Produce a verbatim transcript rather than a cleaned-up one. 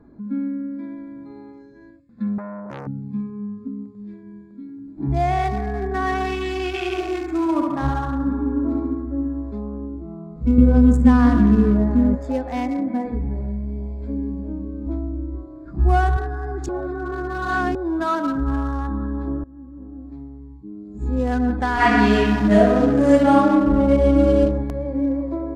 Đến nay thu tàn đường xa lìa chiếc én bay về khuất trong anh non ngàn riêng ta nhìn đâu người bóng về